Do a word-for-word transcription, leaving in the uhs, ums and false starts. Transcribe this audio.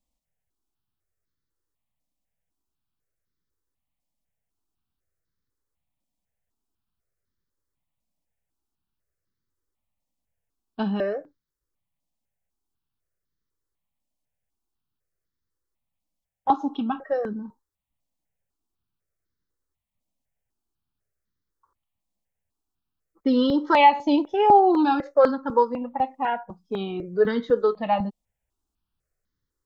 Aham. Nossa, que bacana. Sim, foi assim que o meu esposo acabou vindo para cá, porque durante o doutorado